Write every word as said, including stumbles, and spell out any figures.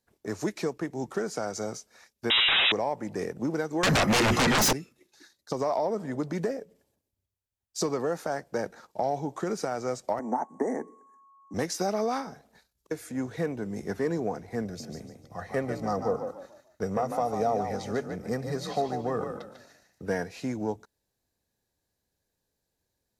If we kill people who criticize us, then we would all be dead. We would have to worry about nobody because all of you would be dead. So the very fact that all who criticize us are not dead makes that a lie. If you hinder me, if anyone hinders me or hinders my work, then my Father Yahweh has written in his holy word that he will